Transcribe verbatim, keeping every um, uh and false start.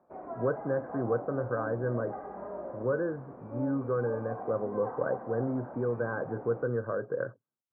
what's next for you? What's on the horizon? Like, what does you going to the next level look like? When do you feel that? Just what's on your heart there?